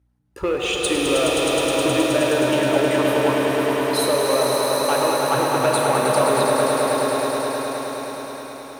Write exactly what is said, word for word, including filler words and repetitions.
push to uh, to do better in ultra form. So uh, I hope I hope the best one is always